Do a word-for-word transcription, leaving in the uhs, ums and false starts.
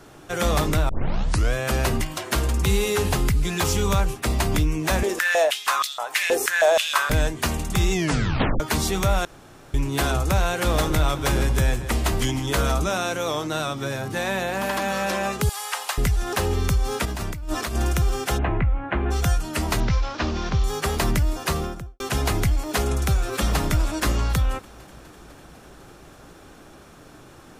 Bir gülüşü var binlerde sen, bir bakışı var, dünyalar ona bedel, dünyalar ona bedel.